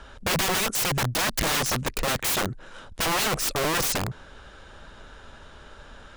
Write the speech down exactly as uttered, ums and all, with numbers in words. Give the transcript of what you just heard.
They do not see the details of the connection. The links are missing.